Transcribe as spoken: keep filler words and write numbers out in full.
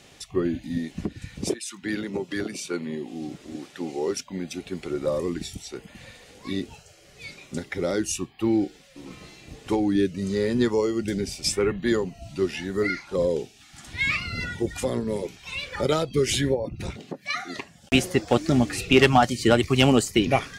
i svi su bili mobilisani u, u tu vojsku, međutim predavali su se i na kraju su tu to ujedinjenje Vojvodine sa Srbijom doživeli kao bukvalno rad do života. Vi ste potomak Spire Matića, da li po njemu nosite ime? Da.